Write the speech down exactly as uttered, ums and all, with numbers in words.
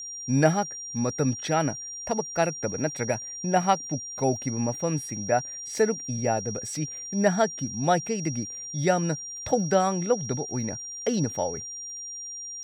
ꯅꯍꯥꯛ ꯃꯇꯝꯆꯥꯅ ꯊꯕꯛ ꯀꯥꯔꯛꯇꯕ ꯅꯠꯇ꯭ꯔꯒ ꯅꯍꯥꯛꯄꯨ ꯀꯧꯈꯤꯕ ꯃꯐꯝꯁꯤꯡꯗ ꯁꯔꯨꯛ ꯌꯥꯗꯕ ꯑꯁꯤ ꯅꯍꯥꯛꯀꯤ ꯃꯥꯏꯀꯩꯗꯒꯤ ꯌꯥꯝꯅ ꯊꯧꯗꯥꯡ ꯂꯧꯗꯕ ꯑꯣꯏꯅ ꯑꯩꯅ ꯐꯥꯎꯏ꯫